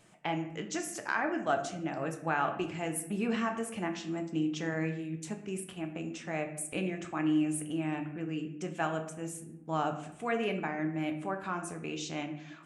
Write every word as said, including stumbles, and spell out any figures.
And just, I would love to know as well, because you have this connection with nature. You took these camping trips in your twenties and really developed this love for the environment, for conservation.